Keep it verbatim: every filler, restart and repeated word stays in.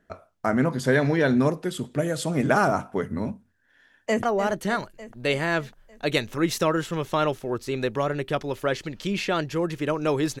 A menos que se vayan muy al norte, sus playas son heladas, pues, ¿no? A lot of talent. They have, again, three starters from a Final Four team. They brought in a couple of freshmen. Keyshawn George, if you don't know his name,